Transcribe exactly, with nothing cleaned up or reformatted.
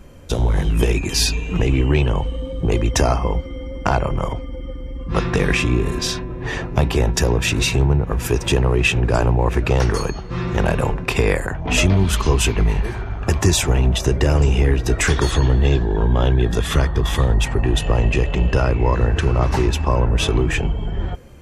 Somewhere in Vegas, maybe Reno, maybe Tahoe, I don't know. But there she is. I can't tell if she's human or fifth generation gynomorphic android, and I don't care. She moves closer to me. At this range, the downy hairs that trickle from her navel remind me of the fractal ferns produced by injecting dyed water into an aqueous polymer solution.